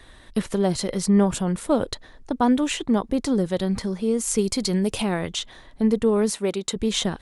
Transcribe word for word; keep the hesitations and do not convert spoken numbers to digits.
If the letter is not on foot, the bundle should not be delivered until he is seated in the carriage and the door is ready to be shut.